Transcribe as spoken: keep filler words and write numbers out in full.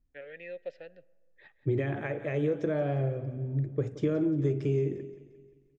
Me ha venido pasando. Mira, hay, hay otra mm, cuestión de que